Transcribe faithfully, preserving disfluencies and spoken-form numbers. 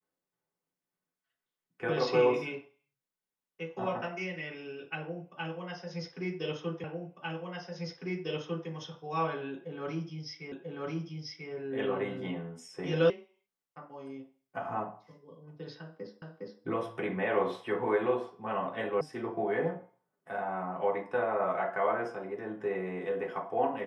¿Qué Pues otros juegos? sí, he jugado Ajá. también el, algún, algún Assassin's Creed de los últimos, algún, algún Assassin's Creed de los últimos he jugado, el, el Origins y el, el Origins y El el, Origins, y el sí. Odyssey, están muy, Ajá. son muy interesantes. Antes. Los primeros, yo jugué los, bueno, el Origins sí lo jugué. Ah, ahorita acaba de salir el de, el de Japón,